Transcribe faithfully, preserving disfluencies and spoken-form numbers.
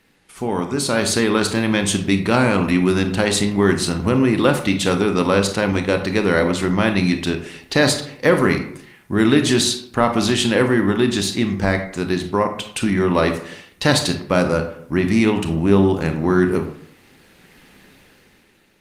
For this I say, lest any man should beguile you with enticing words. And when we left each other the last time we got together, I was reminding you to test every religious proposition, every religious impact that is brought to your life. Test it by the revealed will and word of